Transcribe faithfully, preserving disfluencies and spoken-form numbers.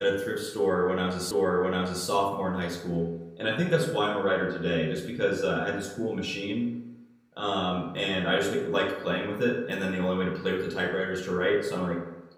a thrift store when I was a store when I was a sophomore in high school, and I think that's why I'm a writer today. Just because uh, I had this cool machine, um, and I just like, liked playing with it. And then the only way to play with the typewriter is to write. So I'm like,